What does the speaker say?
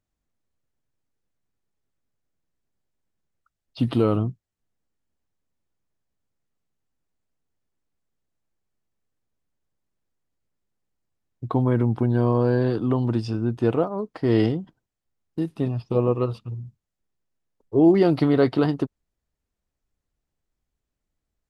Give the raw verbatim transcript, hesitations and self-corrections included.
Sí, claro. Comer un puñado de lombrices de tierra, ok. Sí, tienes toda la razón. Uy, aunque mira que la gente